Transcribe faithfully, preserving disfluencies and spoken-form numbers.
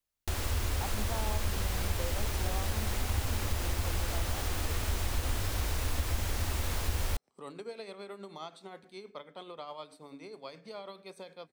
రెండు వేల ఇరవై రెండు మార్చి నాటికి ప్రకటనలు రావాల్సి ఉంది. వైద్య ఆరోగ్య శాఖ